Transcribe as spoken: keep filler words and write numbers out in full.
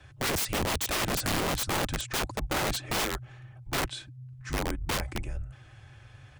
Yes, he reached out his hands now to stroke the boy's hair, but drew it back again.